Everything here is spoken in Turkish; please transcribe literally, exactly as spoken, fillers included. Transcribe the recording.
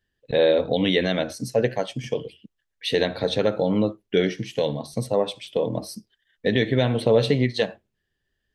Ee, onu yenemezsin. Sadece kaçmış olursun. Bir şeyden kaçarak onunla dövüşmüş de olmazsın, savaşmış da olmazsın. Ve diyor ki ben bu savaşa gireceğim.